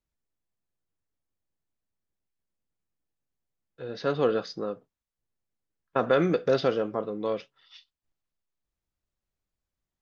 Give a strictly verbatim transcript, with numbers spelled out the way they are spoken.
Ee, sen soracaksın abi. Ha ben mi? Ben soracağım, pardon, doğru.